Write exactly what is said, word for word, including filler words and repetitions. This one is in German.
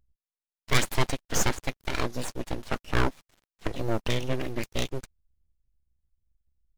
Gleichzeitig beschäftigte er sich mit dem Verkauf von Immobilien in der Gegend